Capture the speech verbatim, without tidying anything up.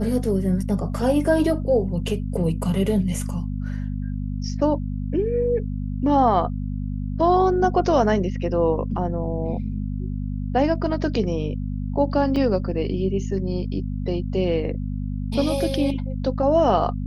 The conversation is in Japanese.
ありがとうございます。なんか海外旅行は結構行かれるんですか？そう、うーん、まあ、そんなことはないんですけど、あの、大学の時に交換留学でイギリスに行っていて、その時ええとかは、